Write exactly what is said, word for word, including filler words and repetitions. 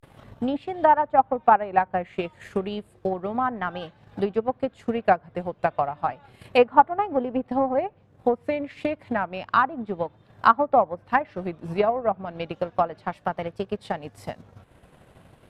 নিশিন্দারা চকরপাড়া এলাকায় শেখ শরীফ ও রোমান নামে দুই যুবককে ছুরিকাঘাতে হত্যা করা হয়। এই ঘটনায় গুলিবিদ্ধ হয়ে হোসেন শেখ নামে আরেক যুবক আহত অবস্থায় শহীদ জিয়াউর রহমান মেডিকেল কলেজ হাসপাতালে চিকিৎসা নিচ্ছেন।